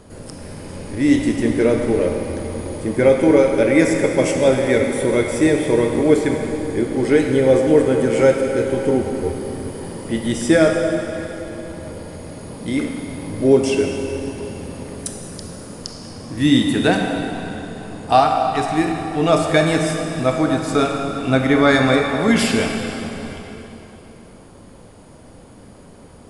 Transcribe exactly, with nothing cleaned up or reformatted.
Видите, температура. Температура резко пошла вверх, сорок семь — сорок восемь, и уже невозможно держать эту трубку. пятьдесят и больше. Видите, да? А если у нас конец находится нагреваемый выше,